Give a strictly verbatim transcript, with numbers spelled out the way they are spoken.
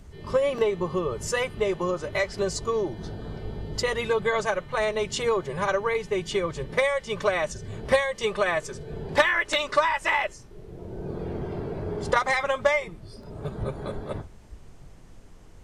Clean neighborhoods, safe neighborhoods, and excellent schools. Tell these little girls how to plan their children, how to raise their children. Parenting classes, parenting classes, parenting classes! Stop having them babies.